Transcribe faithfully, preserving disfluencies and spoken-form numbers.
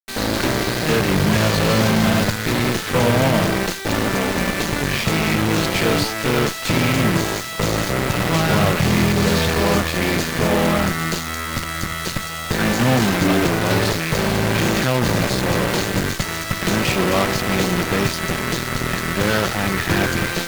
that he'd never met before. She was just thirteen, while he was forty-four. I know my mother loves me, she tells me so. Then she locks me in the basement, and there I'm happy.